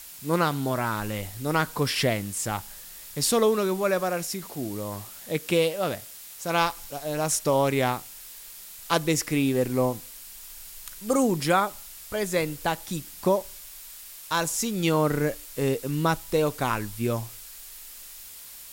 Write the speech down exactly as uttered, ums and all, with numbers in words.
non ha morale, non ha coscienza, è solo uno che vuole pararsi il culo e che, vabbè, sarà la, la storia a descriverlo. Brugia presenta Chicco al signor eh, Matteo Calvio.